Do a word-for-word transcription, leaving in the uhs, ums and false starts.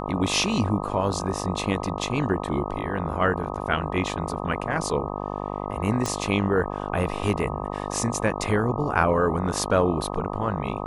It was she who caused this enchanted chamber to appear in the heart of the foundations of my castle, and in this chamber I have hidden since that terrible hour when the spell was put upon me.